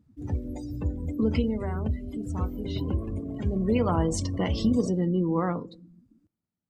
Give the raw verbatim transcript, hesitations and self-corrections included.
Looking around, he saw his sheep, and then realized that he was in a new world.